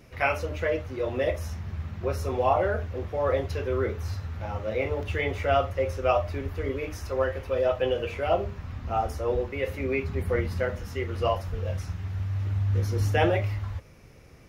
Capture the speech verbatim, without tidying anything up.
Concentrate that you'll mix with some water and pour into the roots. Uh, the annual tree and shrub takes about two to three weeks to work its way up into the shrub, uh, so it will be a few weeks before you start to see results for this. The systemic